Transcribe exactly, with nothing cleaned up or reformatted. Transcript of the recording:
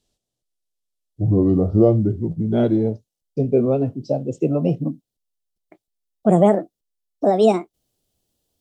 Una de las grandes luminarias. Siempre me van a escuchar decir lo mismo. Por haber todavía